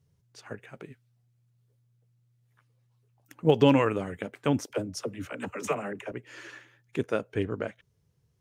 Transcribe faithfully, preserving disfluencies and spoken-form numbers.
It's a hard copy. Well, don't order the hard copy. Don't spend seventy-five dollars on a hard copy. Get the paperback.